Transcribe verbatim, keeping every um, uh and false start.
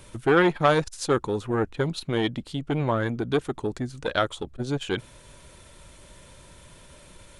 The very highest circles were attempts made to keep in mind the difficulties of the actual position.